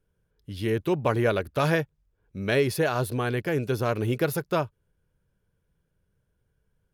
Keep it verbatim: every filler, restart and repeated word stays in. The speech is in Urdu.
یہ تو بڑھیا لگتا ہے! میں اسے آزمانے کا انتظار نہیں کر سکتا۔